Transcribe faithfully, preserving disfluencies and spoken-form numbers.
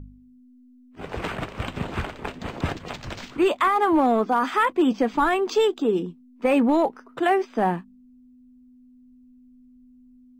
The animals are happy to find Cheeky. They walk closer.